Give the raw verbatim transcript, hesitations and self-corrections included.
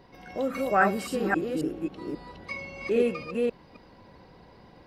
और ख्वाहिशें